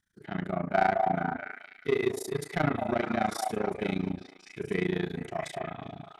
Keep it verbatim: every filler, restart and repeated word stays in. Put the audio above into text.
kind of gone back, and it's it's kind of right now still being debated and tossed around.